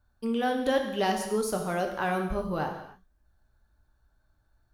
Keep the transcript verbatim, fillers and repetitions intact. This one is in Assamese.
ইংলণ্ডত গ্লাছগো চহৰত আৰম্ভ হোৱা